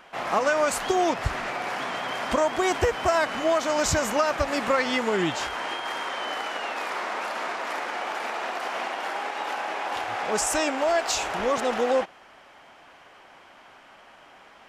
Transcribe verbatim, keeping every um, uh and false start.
Але ось тут пробити так може лише Златан Ібрагімович. Ось цей матч можна було